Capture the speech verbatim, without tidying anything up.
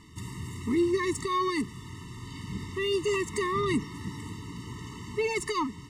Where are you guys going? Where are you guys going? Where are you guys going?